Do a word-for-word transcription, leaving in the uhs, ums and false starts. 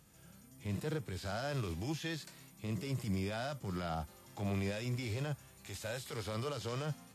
Gente represada en los buses, gente intimidada por la comunidad indígena que está destrozando la zona